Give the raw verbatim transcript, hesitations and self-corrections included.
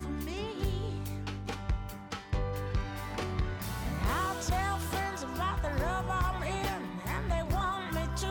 for me. And I'll tell friends about the love I'm in, and they want me to